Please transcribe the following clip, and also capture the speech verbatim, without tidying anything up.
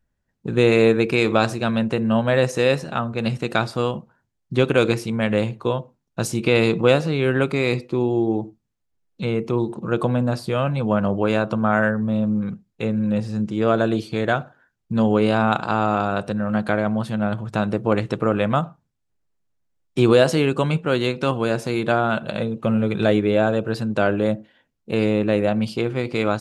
de, de que básicamente no mereces, aunque en este caso yo creo que sí merezco. Así que voy a seguir lo que es tu, eh, tu recomendación y bueno, voy a tomarme en, en ese sentido a la ligera. No voy a, a tener una carga emocional justamente por este problema. Y voy a seguir con mis proyectos, voy a seguir a- eh, con lo- la idea de presentarle eh, la idea a mi jefe, que va